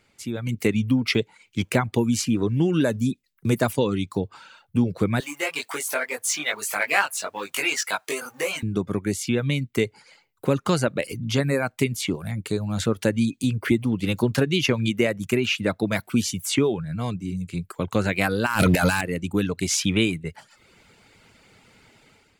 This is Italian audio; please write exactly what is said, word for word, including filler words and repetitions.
progressivamente riduce il campo visivo, nulla di metaforico dunque, ma l'idea che questa ragazzina, questa ragazza poi cresca perdendo progressivamente qualcosa, beh, genera attenzione, anche una sorta di inquietudine, contraddice ogni idea di crescita come acquisizione, no? Di, che, qualcosa che allarga l'area di quello che si vede.